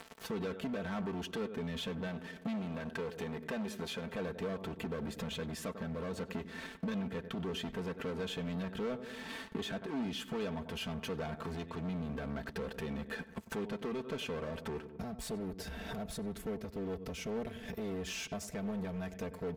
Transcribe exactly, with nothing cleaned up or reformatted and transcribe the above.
Szóval a kiberháborús történésekben mi minden történik. Természetesen a keleti Artur kiberbiztonsági szakember az, aki bennünket tudósít ezekről az eseményekről, és hát ő is folyamatosan csodálkozik, hogy mi minden megtörténik. Folytatódott a sor, Artur? Abszolút, abszolút folytatódott a sor, és azt kell mondjam nektek, hogy